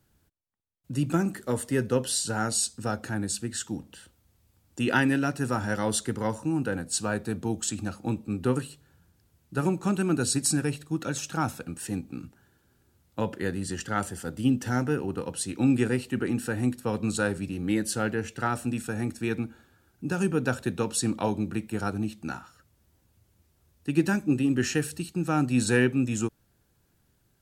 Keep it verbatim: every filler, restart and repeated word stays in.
Die Bank, auf der Dobbs saß, war keineswegs gut. Die eine Latte war herausgebrochen und eine zweite bog sich nach unten durch, darum konnte man das Sitzen recht gut als Strafe empfinden. Ob er diese Strafe verdient habe oder ob sie ungerecht über ihn verhängt worden sei, wie die Mehrzahl der Strafen, die verhängt werden, darüber dachte Dobbs im Augenblick gerade nicht nach. Die Gedanken, die ihn beschäftigten, waren dieselben, die so